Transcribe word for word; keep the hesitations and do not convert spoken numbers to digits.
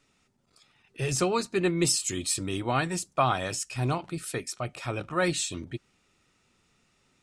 It has always been a mystery to me why this bias cannot be fixed by calibration.